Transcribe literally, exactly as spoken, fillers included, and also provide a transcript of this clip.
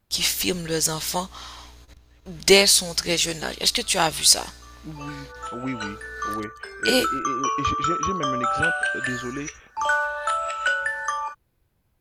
qui filment leurs enfants dès son très jeune âge. Est-ce que tu as vu ça? Oui, oui, oui, oui. Et, et- Et, et- et j'ai j'ai même un exemple, désolé,